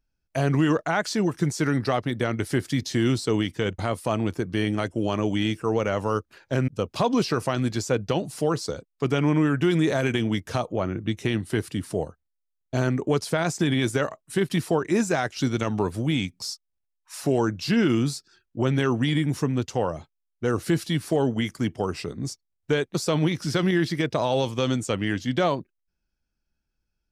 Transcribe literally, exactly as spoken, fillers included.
And we were actually, we're considering dropping it down to fifty-two so we could have fun with it being like one a week or whatever. And the publisher finally just said, don't force it. But then when we were doing the editing, we cut one and it became fifty-four. And what's fascinating is there, fifty-four is actually the number of weeks for Jews when they're reading from the Torah. There are fifty-four weekly portions that some weeks, some years you get to all of them and some years you don't.